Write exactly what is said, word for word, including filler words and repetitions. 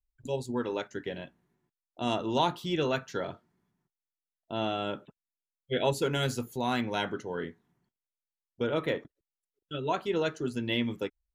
involves the word electric in it. Uh, Lockheed Electra, uh, also known as the Flying Laboratory. But okay, no, Lockheed Electra was the name of like